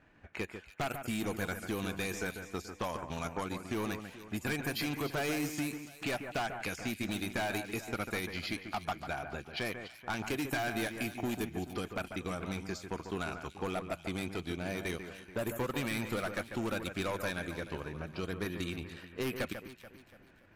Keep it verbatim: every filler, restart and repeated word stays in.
Partì l'operazione Desert Storm, una coalizione di trentacinque paesi che attacca siti militari e strategici a Baghdad. C'è anche l'Italia, il cui debutto è particolarmente sfortunato, con l'abbattimento di un aereo da rifornimento e la cattura di pilota e navigatore, il maggiore Bellini e i capitani